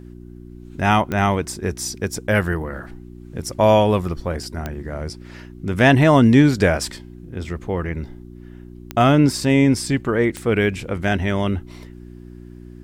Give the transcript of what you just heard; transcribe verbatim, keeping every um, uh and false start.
Now, now it's it's it's everywhere. It's all over the place now, you guys. The Van Halen News Desk is reporting unseen Super eight footage of Van Halen